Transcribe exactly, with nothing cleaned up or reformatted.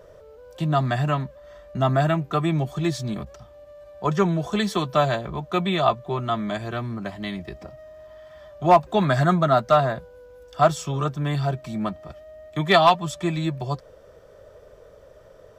कि ना महरम ना महरम कभी मुखलिस नहीं होता, और जो मुखलिस होता है वो कभी आपको ना महरम रहने नहीं देता। वो आपको महरम बनाता है हर सूरत में, हर कीमत पर, क्योंकि आप उसके लिए बहुत